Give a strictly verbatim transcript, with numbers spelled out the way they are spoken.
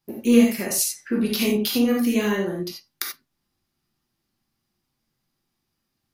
Aeacus, who became king of the island.